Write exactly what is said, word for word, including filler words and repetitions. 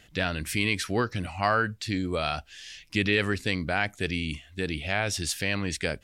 down in Phoenix, working hard to uh, get everything back that he that he has. His family's got